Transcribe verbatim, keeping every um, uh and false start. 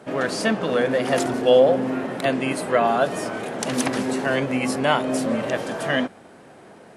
were simpler. They had the bowl and these rods, and you would turn these nuts, and you'd have to turn